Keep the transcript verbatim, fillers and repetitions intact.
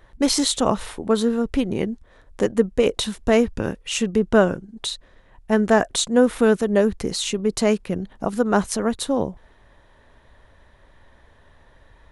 Missus Toff was of opinion that the bit of paper should be burnt, and that no further notice should be taken of the matter at all.